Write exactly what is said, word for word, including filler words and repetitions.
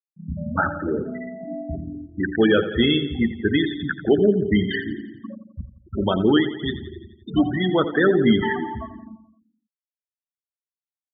matou. E foi assim que, triste como um bicho, uma noite subiu até o nicho